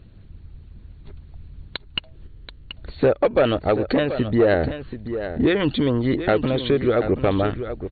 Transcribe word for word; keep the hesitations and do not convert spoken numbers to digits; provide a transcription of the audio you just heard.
Se oba no agokansi bia ye ntumi nyi agona sodru agropama